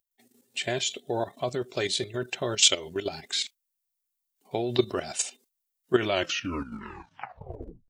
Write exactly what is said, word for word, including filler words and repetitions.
chest or other place in your torso relax. Hold the breath. Relax your neck.